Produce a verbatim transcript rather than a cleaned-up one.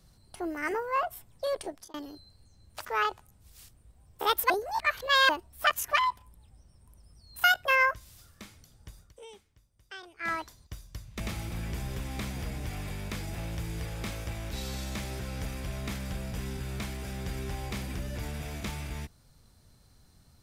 to Mamaverse YouTube channel. Subscribe. That's why you are subscribe. Start now. Hmm, I'm out.